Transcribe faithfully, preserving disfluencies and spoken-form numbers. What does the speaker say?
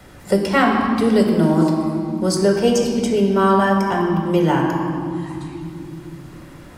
The camp Dulag Nord was located between Marlag and Milag.